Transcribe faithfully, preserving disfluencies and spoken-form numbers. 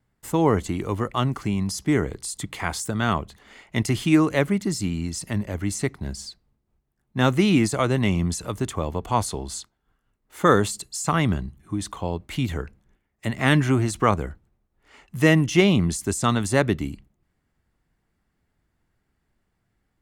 authority over unclean spirits, to cast them out, and to heal every disease and every sickness. Now these are the names of the twelve apostles. First, Simon, who is called Peter, and Andrew his brother. Then James, the son of Zebedee,